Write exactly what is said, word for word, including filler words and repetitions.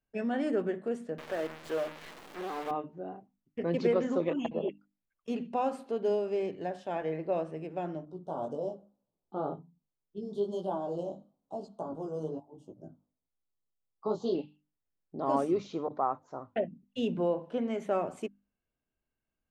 Mio marito per questo è peggio, No, vabbè, non perché ci per posso credere. lui il posto dove lasciare le cose che vanno buttate Ah, in generale è il tavolo della cucina. così? No, io Così, uscivo pazza. eh, tipo, che ne so, si